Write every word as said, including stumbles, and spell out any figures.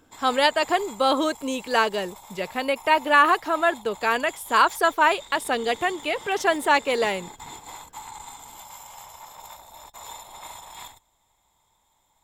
हमरा तखन बहुत नीक लागल जखन एकटा ग्राहक हमर दोकानक साफ सफाई आ संगठन के प्रशंसा कयलनि।